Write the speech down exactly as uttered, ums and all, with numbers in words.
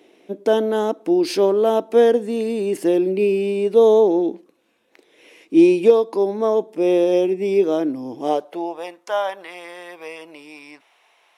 puso la perdiz el nido, y yo como perdigano a tu ventana he venido.